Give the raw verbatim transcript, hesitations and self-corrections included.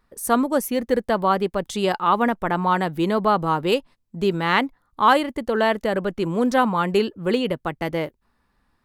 சமூக சீர்திருத்தவாதி பற்றிய ஆவணப்படமான Vinoba Bhave, the man, ஆயிரத்து தொள்ளாயிரத்து அறுபத்தி மூன்றாம் ஆண்டில் வெளியிடப்பட்டது.